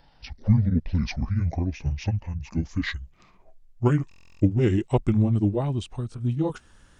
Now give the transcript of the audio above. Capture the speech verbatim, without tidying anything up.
a cool little place where he and Carlstone sometimes go fishing, right away up in one of the wildest parts of the Yorkshire.